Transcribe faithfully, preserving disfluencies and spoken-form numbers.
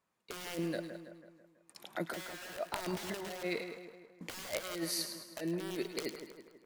in um, is a new. It,